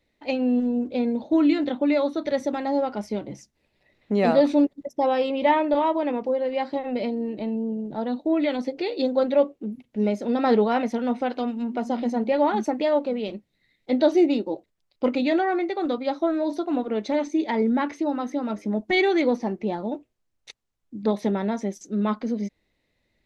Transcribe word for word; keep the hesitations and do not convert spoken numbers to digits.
en, en julio, entre julio y agosto, tres semanas de vacaciones. Ya. Entonces un día estaba ahí mirando, ah, bueno, me puedo ir de viaje en, en- en- ahora en julio, no sé qué, y encuentro, me- una madrugada me sale una oferta, un un pasaje a Santiago, ah, Santiago, qué bien. Entonces digo, porque yo normalmente cuando viajo me gusta como aprovechar así al máximo, máximo, máximo, pero digo Santiago, dos semanas es más que suficiente.